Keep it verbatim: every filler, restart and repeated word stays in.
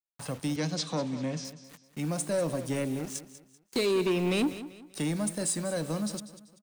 Ανθρωποί, γεια σας χόμινες. Είμαστε ο Βαγγέλης και η Ειρήνη και είμαστε σήμερα εδώ να σας